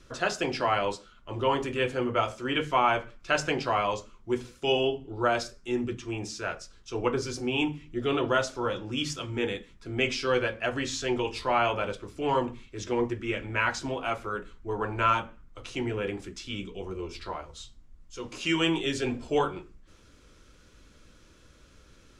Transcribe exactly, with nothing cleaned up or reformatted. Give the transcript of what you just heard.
testing trials, I'm going to give him about three to five testing trials with full rest in between sets. So what does this mean? You're going to rest for at least a minute to make sure that every single trial that is performed is going to be at maximal effort, where we're not accumulating fatigue over those trials. So cueing is important.